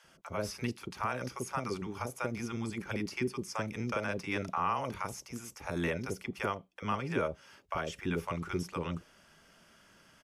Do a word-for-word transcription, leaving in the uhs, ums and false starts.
Aber es finde ich total interessant. Also du hast dann diese Musikalität sozusagen in deiner D N A und hast dieses Talent. Es gibt ja immer wieder Beispiele von Künstlerinnen.